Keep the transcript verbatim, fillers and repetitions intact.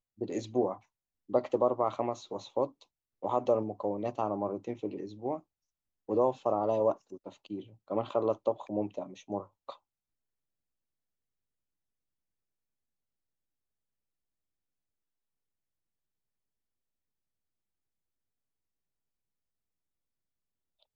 بالأسبوع بكتب أربع خمس وصفات وأحضر المكونات على مرتين في الأسبوع، وده وفر عليا وقت وتفكير، كمان خلى الطبخ ممتع مش مرهق.